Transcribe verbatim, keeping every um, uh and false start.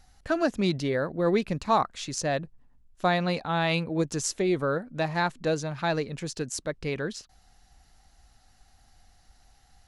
"Come with me, dear, where we can talk," she said, finally eyeing with disfavor the half-dozen highly interested spectators.